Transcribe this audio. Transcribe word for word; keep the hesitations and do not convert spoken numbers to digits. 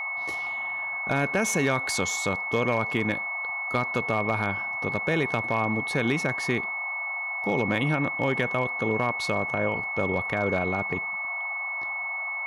Ää, tässä jaksossa todellakin katsotaan vähän tuota pelitapaa, mutta sen lisäksi kolme ihan oikeata ottelurapsaa tai ottelua käydään läpi.